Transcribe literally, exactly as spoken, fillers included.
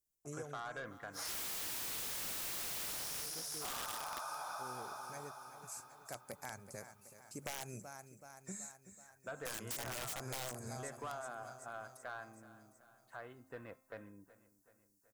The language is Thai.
ไฟฟ้าด้วยเหมือนกันก็คือน่าจะกลับไปอ่านจากที่บ้านแล้วเดี๋ยวนี้เรียกว่าการใช้อินเทอร์เน็ตเป็น